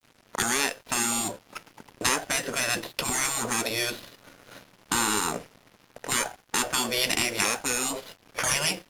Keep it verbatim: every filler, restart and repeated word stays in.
Alright, so that's basically the tutorial on how to use uh, F L V and A V I files freely.